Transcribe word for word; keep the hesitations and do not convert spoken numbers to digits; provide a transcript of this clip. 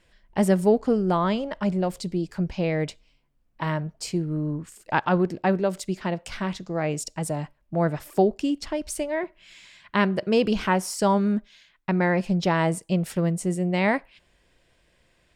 As a vocal line, I'd love to be compared um, to, I would I would love to be kind of categorized as a more of a folky type singer um, that maybe has some American jazz influences in there.